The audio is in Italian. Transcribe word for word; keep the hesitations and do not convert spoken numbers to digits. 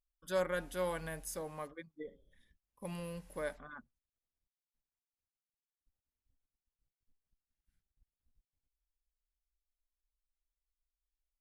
Già ragione, insomma, quindi comunque... eh.